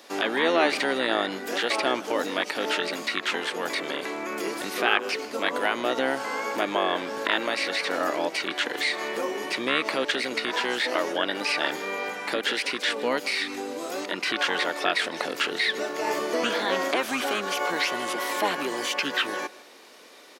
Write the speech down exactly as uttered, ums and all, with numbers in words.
I realized early on just how important my coaches and teachers were to me. In fact, my grandmother, my mom, and my sister are all teachers. To me, coaches and teachers are one and the same. Coaches teach sports, and teachers are classroom coaches. Behind every famous person is a fabulous teacher.